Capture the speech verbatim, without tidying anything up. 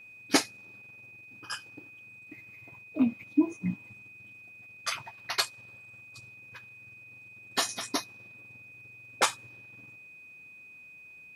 え、拭きますね。